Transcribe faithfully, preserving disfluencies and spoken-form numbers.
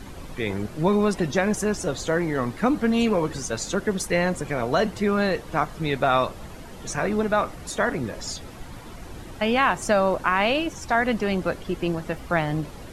being, what was the genesis of starting your own company? What was the circumstance that kind of led to it? Talk to me about just how you went about starting this. Uh, yeah, so I started doing bookkeeping with a friend